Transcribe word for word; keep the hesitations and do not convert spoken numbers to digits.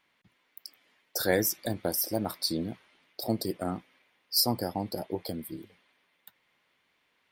treize impasse Lamartine, trente et un, cent quarante à Aucamville